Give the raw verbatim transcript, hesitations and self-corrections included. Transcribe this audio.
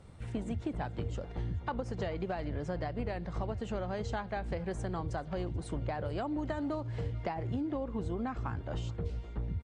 فیزیکی تبدیل شد. عباس جلیلی و علیرضا دبیر در انتخابات شوراهای شهر در فهرست نامزدهای اصولگرایان بودند و در این دور حضور نخواهند داشت.